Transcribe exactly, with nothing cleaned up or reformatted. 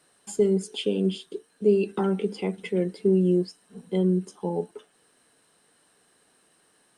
has since changed the architecture to use N-Tulp.